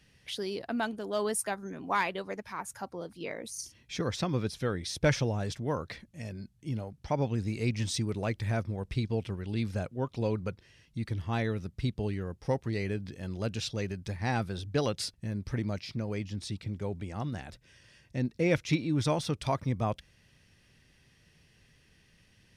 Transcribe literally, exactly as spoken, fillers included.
actually among the lowest government-wide over the past couple of years. Sure. Some of it's very specialized work. And, you know, probably the agency would like to have more people to relieve that workload, but you can hire the people you're appropriated and legislated to have as billets, and pretty much no agency can go beyond that. And A F G E was also talking about